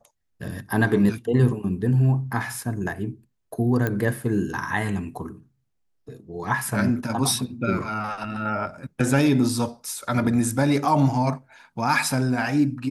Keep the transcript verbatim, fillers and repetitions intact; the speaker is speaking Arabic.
آه، انا مم. بالنسبه لي رونالدينهو احسن لعيب كوره جه في العالم كله، واحسن انت بص، لعب انت كوره. انت زي بالظبط. انا بالنسبه لي امهر واحسن لعيب